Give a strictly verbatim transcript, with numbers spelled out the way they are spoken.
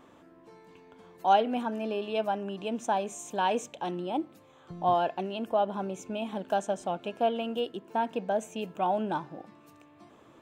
Oil में हमने ले लिया one medium size sliced onion, और अनियन को अब हम इसमें हल्का सा सौटे कर लेंगे, इतना कि बस ये ब्राउन ना हो।